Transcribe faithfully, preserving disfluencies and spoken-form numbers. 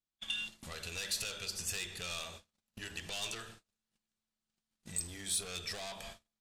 All right, the next step is to take uh, your debonder and use a drop